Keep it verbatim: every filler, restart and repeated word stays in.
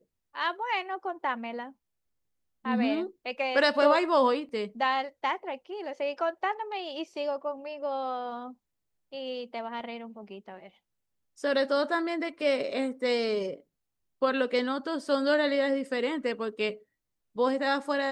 Ah, bueno, contámela. A ver, Ujú. es que Pero después va tú, y vos, ¿oíste? da, está tranquilo, seguí contándome y, y sigo conmigo y te vas a reír un poquito, a ver. Sobre todo también de que, este, por lo que noto, son dos realidades diferentes, porque vos estabas fuera